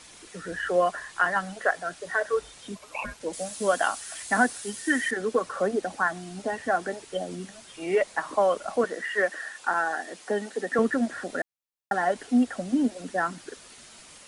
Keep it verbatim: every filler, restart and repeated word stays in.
就是说啊，让您转到其他州去做工作的。然后其次是，如果可以的话，你应该是要跟呃移民局，然后或者是呃跟这个州政府来批同意您这样子。